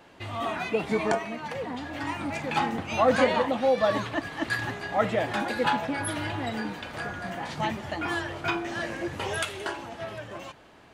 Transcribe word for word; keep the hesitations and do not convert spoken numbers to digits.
Go, Cooper. R J, get in the hole, buddy. R J. If you can't get in, then climb the fence.